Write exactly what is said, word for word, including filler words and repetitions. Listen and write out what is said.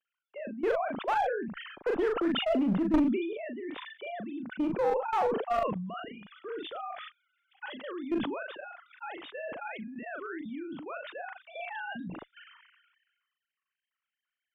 If you are fired, but you're pretending to be me and you're scamming people out of money. First off, I never use WhatsApp. I said I never use WhatsApp. And